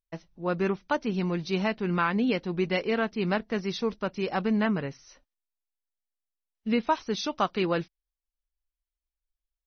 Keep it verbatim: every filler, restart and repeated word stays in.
وبرفقتهم الجهات المعنية بدائرة مركز شرطة أبي النمرس لفحص الشقق والف